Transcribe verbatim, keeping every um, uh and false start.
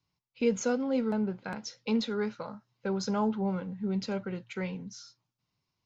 He had suddenly remembered that, in Tarifa, there was an old woman who interpreted dreams.